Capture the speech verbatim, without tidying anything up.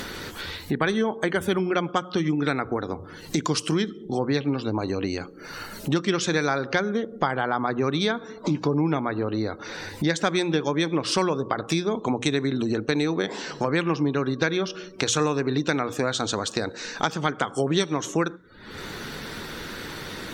Y para ello hay que hacer un gran pacto y un gran acuerdo y construir gobiernos de mayoría. Yo quiero ser el alcalde para la mayoría y con una mayoría. Ya está bien de gobiernos solo de partido, como quiere Bildu y el P N V, gobiernos minoritarios que solo debilitan a la ciudad de San Sebastián. Hace falta gobiernos fuertes.